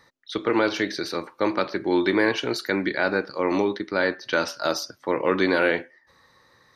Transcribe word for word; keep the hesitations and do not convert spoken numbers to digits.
Supermatrices of compatible dimensions can be added or multiplied just as for ordinary